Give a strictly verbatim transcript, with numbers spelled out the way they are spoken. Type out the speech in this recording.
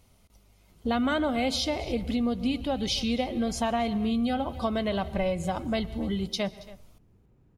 La mano esce e il primo dito ad uscire non sarà il mignolo come nella presa, ma il pollice.